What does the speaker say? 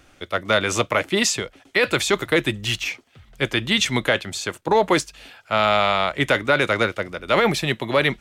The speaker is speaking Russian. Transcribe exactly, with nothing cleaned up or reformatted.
и так далее за профессию, это все какая-то дичь. Это дичь, мы катимся в пропасть э, и так далее, так далее, так далее. Давай мы сегодня поговорим